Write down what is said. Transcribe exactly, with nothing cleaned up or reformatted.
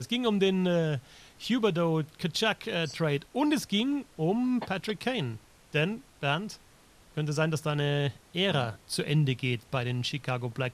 Es ging um den äh, Huberdeau-Tkachuk-Trade äh, und es ging um Patrick Kane. Denn, Bernd, könnte sein, dass da eine Ära zu Ende geht bei den Chicago Blackhawks.